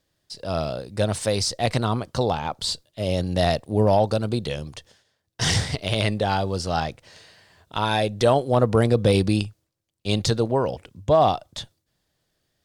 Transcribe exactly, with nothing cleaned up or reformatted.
uh, going to face economic collapse and that we're all going to be doomed. And I was like, I don't want to bring a baby into the world, but